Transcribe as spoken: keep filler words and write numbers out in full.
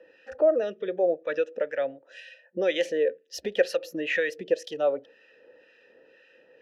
Корный, он по-любому попадет в программу. Но если спикер, собственно, еще и спикерские навыки.